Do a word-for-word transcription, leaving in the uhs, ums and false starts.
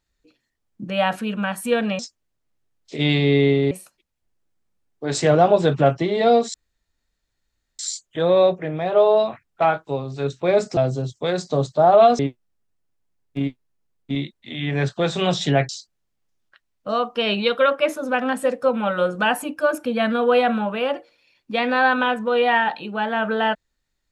de afirmaciones. Y pues si hablamos de platillos, yo primero tacos, después las después tostadas y, y, y, y después unos chilaquiles. Ok, yo creo que esos van a ser como los básicos que ya no voy a mover, ya nada más voy a igual hablar